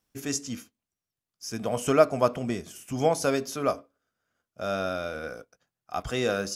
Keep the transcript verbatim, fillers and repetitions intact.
festif. C'est dans cela qu'on va tomber. Souvent, ça va être cela. Euh, après, euh,